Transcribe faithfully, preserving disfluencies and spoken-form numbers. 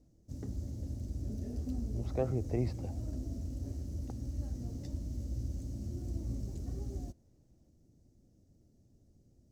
Ну скажи, триста.